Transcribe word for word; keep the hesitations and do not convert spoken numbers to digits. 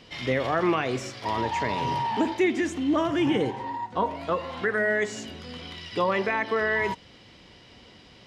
There are mice on the train. Look, they're just loving it. Oh, oh, reverse. Going backwards.